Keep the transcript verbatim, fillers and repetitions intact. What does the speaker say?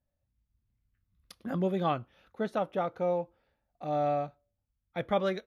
Now moving on, Krzysztof Jotko. Uh, I probably